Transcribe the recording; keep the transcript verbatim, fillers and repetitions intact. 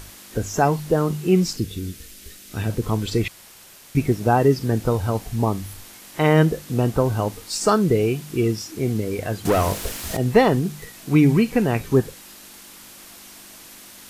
the Southdown Institute. I had the conversation because that is Mental Health Month, and Mental Health Sunday is in May as well. And then we reconnect with